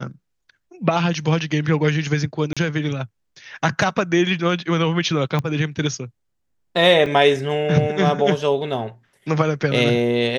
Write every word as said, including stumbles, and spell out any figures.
Um barra de board game que eu gosto de ir de vez em quando, eu já vi ele lá. A capa dele, não, eu não vou mentir, não, a capa dele já me interessou. É, mas não, não é bom jogo, não. Não vale a pena, né?